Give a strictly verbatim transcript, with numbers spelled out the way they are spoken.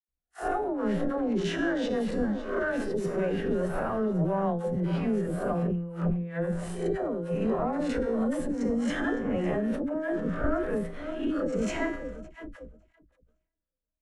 Oh, sure, just the fastest way to the solid world, and he was sulking over here. Still, you ought to listen to him intently, and for what purpose he could detect